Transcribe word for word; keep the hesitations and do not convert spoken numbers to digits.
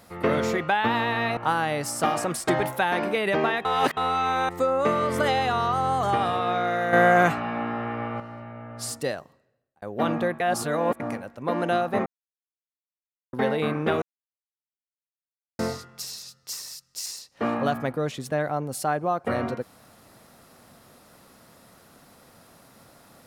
Grocery bag. I saw some stupid fag get hit by a car. Fools they all are. Still, I wondered, guess they're all thinking at the moment of him. Really know. Left my groceries there on the sidewalk, ran to the